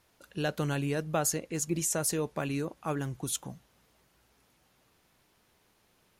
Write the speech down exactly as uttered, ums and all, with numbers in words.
La tonalidad base es grisáceo pálido a blancuzco.